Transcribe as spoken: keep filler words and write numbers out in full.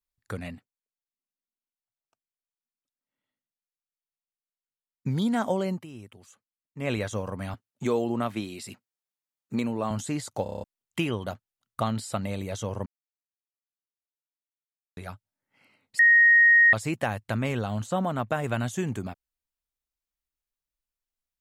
Ykkönen. Minä olen Tiitus, neljä sormea, jouluna viisi. Minulla on sisko, Tilda, kanssa neljä sormea. Sitä, että meillä on samana päivänä syntymä.